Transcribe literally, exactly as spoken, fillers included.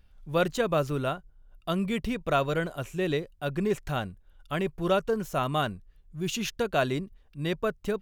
वरच्या बाजूला अंगिठी प्रावरण असलेले अग्निस्थान आणि पुरातन सामान विशिष्ट कालीन नेपथ्य